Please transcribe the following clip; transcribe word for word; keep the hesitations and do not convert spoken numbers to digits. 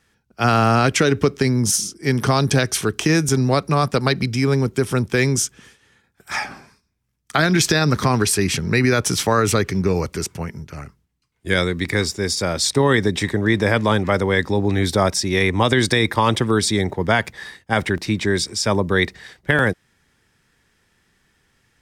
Uh, I try to put things in context for kids and whatnot that might be dealing with different things. I understand the conversation. Maybe that's as far as I can go at this point in time. Yeah, because this uh, story that you can read the headline, by the way, at global news dot c a, Mother's Day controversy in Quebec after teachers celebrate parents.